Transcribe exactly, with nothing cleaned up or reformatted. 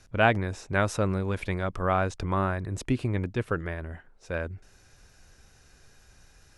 But Agnes, now suddenly lifting up her eyes to mine and speaking in a different manner, said,